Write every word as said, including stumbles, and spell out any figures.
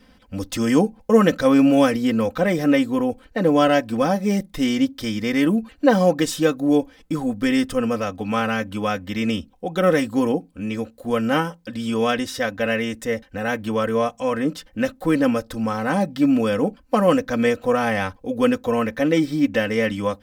Muti uyu uroneka wi mwari no karaihana iguru na ni wa rangi wa gitiri kiirereru na honge ciaguo ihumbiritwo ni mathangu ma rangi wa ngirini. Ungarora iguru ni ukuona riua ricangararite na rangi wario wa orange na kwina matu ma rangi mweru maroneka me kuraya. Uguo ni kuroneka ni ihinda ria riua.